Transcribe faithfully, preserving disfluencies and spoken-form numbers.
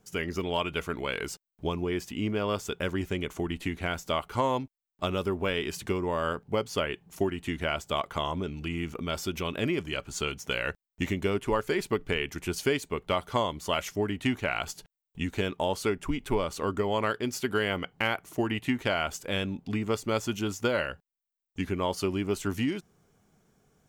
things in a lot of different ways. One way is to email us at everything at forty-two cast dot com. Another way is to go to our website, forty-two cast dot com, and leave a message on any of the episodes there. You can go to our Facebook page, which is facebook dot com slash forty-two cast. You can also tweet to us or go on our Instagram at forty-two cast and leave us messages there. You can also leave us reviews.